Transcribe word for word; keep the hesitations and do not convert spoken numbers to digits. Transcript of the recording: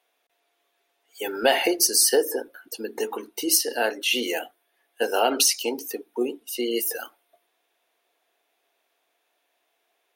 Yemmaḥ-itt sdat n tmeddakelt-is Ɛelǧiya, dɣa meskint tewwi tiyita.